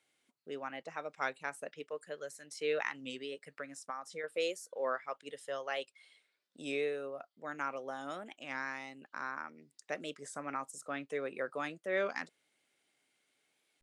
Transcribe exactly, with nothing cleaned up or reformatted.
We wanted to have a podcast that people could listen to, and maybe it could bring a smile to your face or help you to feel like you were not alone, and um, that maybe someone else is going through what you're going through. And